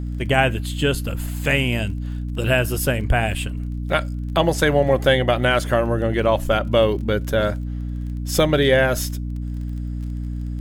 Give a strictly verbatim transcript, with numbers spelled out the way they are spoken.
the guy that's just a fan that has the same passion. I, I'm going to say one more thing about NASCAR, and we're going to get off that boat. But uh, somebody asked,